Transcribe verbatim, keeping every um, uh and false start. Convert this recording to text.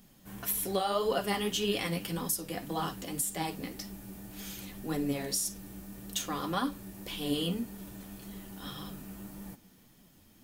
a flow of energy, and it can also get blocked and stagnant. When there's trauma, pain,